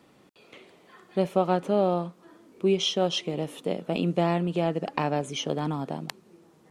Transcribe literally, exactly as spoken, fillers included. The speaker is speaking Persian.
رفاقتا بوی شاش گرفته و این برمیگرده به عوضی شدن آدما.